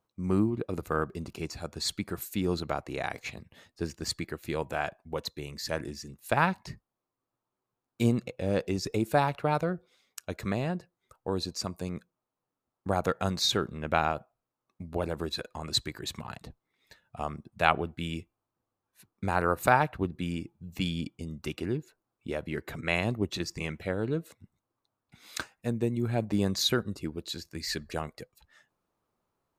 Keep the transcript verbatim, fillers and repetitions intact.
Mood of the verb indicates how the speaker feels about the action. Does the speaker feel that what's being said is in fact, in uh, is a fact rather, a command, or is it something rather uncertain about whatever is on the speaker's mind? Um, that would be, matter of fact, would be the indicative. You have your command, which is the imperative. And then you have the uncertainty, which is the subjunctive.